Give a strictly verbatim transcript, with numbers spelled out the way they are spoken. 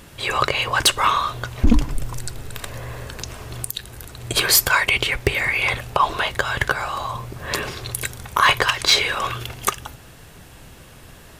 You okay? What's wrong? You started your period. Oh my god, girl. I got you.